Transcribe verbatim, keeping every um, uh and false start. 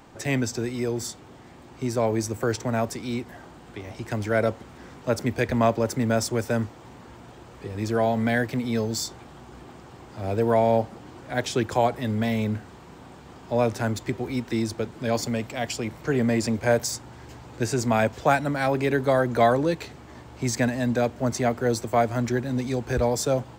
Tamest of the eels. He's always the first one out to eat. But yeah, he comes right up, lets me pick him up, lets me mess with him. But yeah, these are all American eels. Uh, they were all actually caught in Maine. A lot of times people eat these, but they also make actually pretty amazing pets. This is my platinum alligator gar, Garlic. He's gonna end up, once he outgrows the five hundred, in the eel pit also.